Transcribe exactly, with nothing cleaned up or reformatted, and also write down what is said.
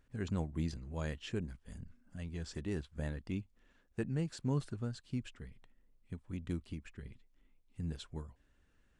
There is no reason why it shouldn't have been. I guess it is vanity that makes most of us keep straight, if we do keep straight in this world.